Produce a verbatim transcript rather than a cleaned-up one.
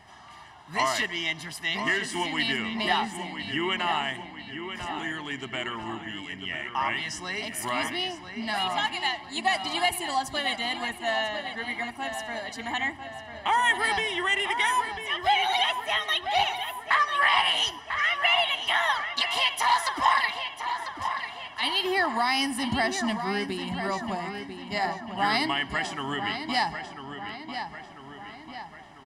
This right. should be interesting. Here's what we do. Yeah. You and I, you and I, clearly the better Ruby and Yang, right? Obviously. Excuse right. me? No. What are you talking about? You guys, did you guys see the Let's Play they did with uh, Ruby Grima Clips for Achievement Hunter? All right, Ruby, you ready to go? Ruby, you ready to go? I sound like this. I'm ready. I'm ready to go. You can't tell us apart. You can't tell us apart. I need to hear Ryan's impression of Ruby real quick. Yeah. Ryan? My impression of Ruby. Yeah.